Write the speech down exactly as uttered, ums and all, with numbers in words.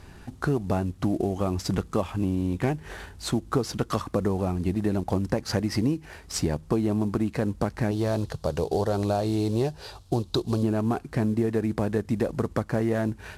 Suka bantu orang, sedekah ni kan, suka sedekah kepada orang. Jadi dalam konteks hadis ini, siapa yang memberikan pakaian kepada orang lain ya untuk menyelamatkan dia daripada tidak berpakaian,